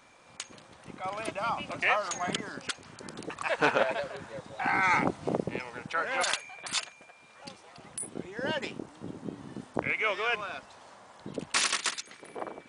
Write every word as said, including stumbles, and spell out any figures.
You gotta lay down. It's okay. Hard on my ears. Ah! And we're gonna charge up. Are you ready? There you go. Go ahead. Left.